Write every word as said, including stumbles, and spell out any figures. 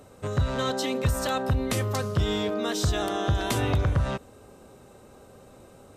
Nothing can stop me if I give my shine.